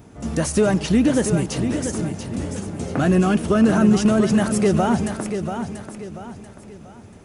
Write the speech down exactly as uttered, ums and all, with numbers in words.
Dass du ein klügeres Mädchen bist. Meine neuen Freunde haben dich neulich nachts gewarnt.